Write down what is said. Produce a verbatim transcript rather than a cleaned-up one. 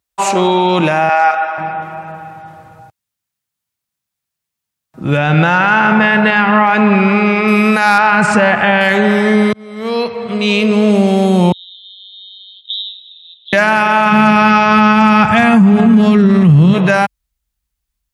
رسولا وما منع الناس أن يؤمنوا جاءهم الهدى